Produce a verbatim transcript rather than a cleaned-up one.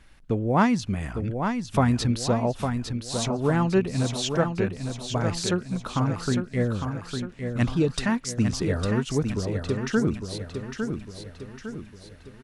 The wise man the wise finds man, himself finds himself surrounded and obstructed, and obstructed by certain by concrete certain errors, concrete and he attacks these errors with relative truths.